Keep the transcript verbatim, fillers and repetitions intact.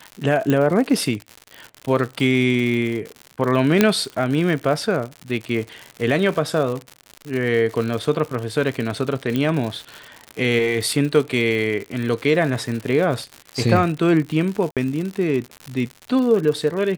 La, la verdad que sí, porque por lo menos a mí me pasa de que el año pasado, eh, con los otros profesores que nosotros teníamos, eh, siento que en lo que eran las entregas, Sí, estaban todo el tiempo pendiente de, de todos los errores